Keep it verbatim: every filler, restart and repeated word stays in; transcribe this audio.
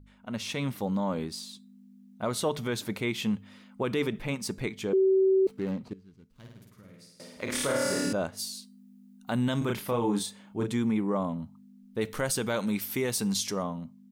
and a shameful noise. Our sort of versification, where David paints a picture of experiences as a type of Christ, expresses it thus: unnumbered foes would do me wrong, they press about me fierce and strong.